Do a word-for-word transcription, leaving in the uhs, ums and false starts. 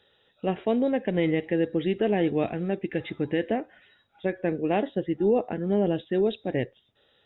La font d'una canella que diposita l'aigua en una pica xicoteta, rectangular se situa en una de les seues parets.